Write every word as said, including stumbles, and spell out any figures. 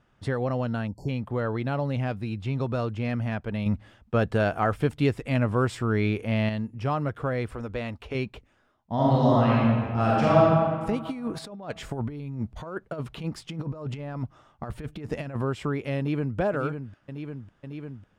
Here at one oh one point nine Kink, where we not only have the Jingle Bell Jam happening, but uh, our fiftieth anniversary, and John McCrae from the band Cake on the line. Uh, John, thank you so much for being part of Kink's Jingle Bell Jam, our fiftieth anniversary, and even better, even, and even, and even.